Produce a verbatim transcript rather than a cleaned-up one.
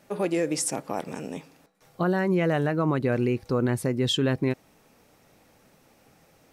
hogy ő vissza akar menni. A lány jelenleg a Magyar Légtornász Egyesületnél